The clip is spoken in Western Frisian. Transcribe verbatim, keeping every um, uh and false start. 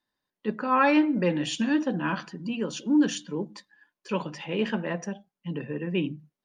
De kaaien binne sneontenacht diels ûnderstrûpt troch it hege wetter en de hurde wyn.